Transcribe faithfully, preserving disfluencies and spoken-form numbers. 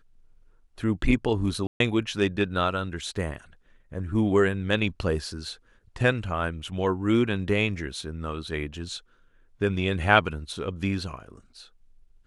through people whose language they did not understand, and who were in many places ten times more rude and dangerous in those ages than the inhabitants of these islands.